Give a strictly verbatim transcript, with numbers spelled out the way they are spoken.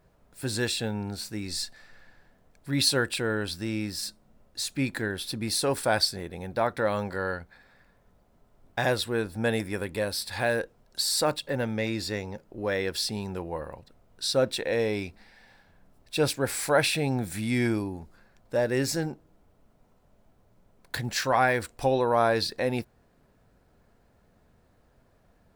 physicians, these researchers, these speakers to be so fascinating. And Doctor Unger, as with many of the other guests, had such an amazing way of seeing the world, such a just refreshing view that isn't contrived, polarized, anything.